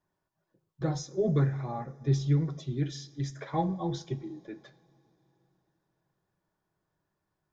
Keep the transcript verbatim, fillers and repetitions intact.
Das Oberhaar des Jungtiers ist kaum ausgebildet.